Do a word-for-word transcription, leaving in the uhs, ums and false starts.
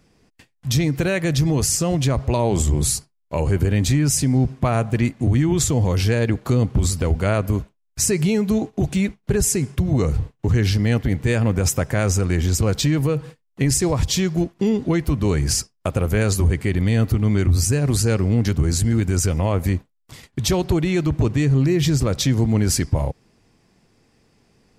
De entrega de moção de aplausos ao reverendíssimo Padre Wilson Rogério Campos Delgado, seguindo o que preceitua o regimento interno desta Casa Legislativa em seu artigo cento e oitenta e dois, através do requerimento número zero zero um de dois mil e dezenove, de autoria do Poder Legislativo Municipal.